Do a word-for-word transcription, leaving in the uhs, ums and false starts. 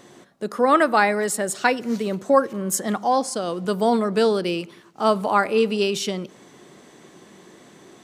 The coronavirus has heightened the importance and also the vulnerability of our aviation